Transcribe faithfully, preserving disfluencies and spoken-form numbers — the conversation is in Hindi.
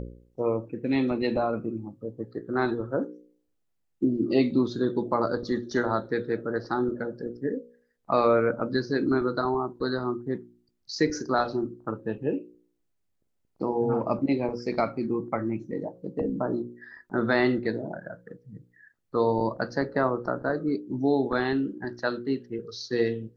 तो कितने मजेदार दिन होते थे, कितना जो है एक दूसरे को पढ़ा चिढ़ चिढ़ाते थे, परेशान करते थे। और अब जैसे मैं बताऊं आपको, जब हम फिर सिक्स क्लास में पढ़ते थे तो हाँ। अपने घर से काफी दूर पढ़ने के लिए जाते थे भाई, वैन के द्वारा जाते थे। तो अच्छा क्या होता था कि वो वैन चलती थी, उससे